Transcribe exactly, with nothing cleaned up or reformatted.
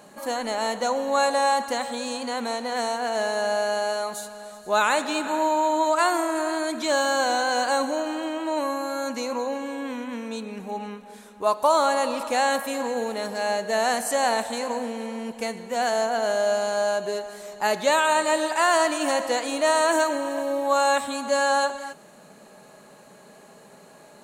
فنادوا ولا تحين مناص وعجبوا أن جاءهم منذر منهم وقال الكافرون هذا ساحر كذاب أجعل الآلهة إلها واحدا